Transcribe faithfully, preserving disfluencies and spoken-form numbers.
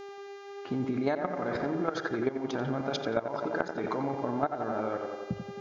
Quintiliano, por ejemplo, escribió muchas notas pedagógicas de cómo formar al orador.